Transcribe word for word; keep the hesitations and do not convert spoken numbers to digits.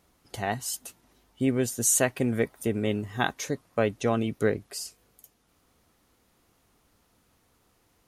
Test, he was the second victim in "Hat Trick by Johnny Briggs".